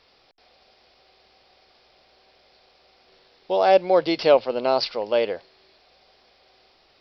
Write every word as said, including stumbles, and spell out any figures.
We'll add more detail for the nostril later.